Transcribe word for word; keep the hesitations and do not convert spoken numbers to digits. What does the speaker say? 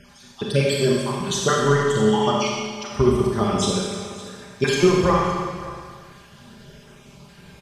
to take them from discovery to launch to proof of concept. Get to a problem.